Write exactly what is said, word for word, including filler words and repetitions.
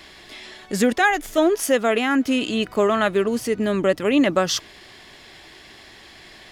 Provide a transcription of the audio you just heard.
Zyrtarët thonë se varianti i koronavirusit në Mbretërinë e Bashkuar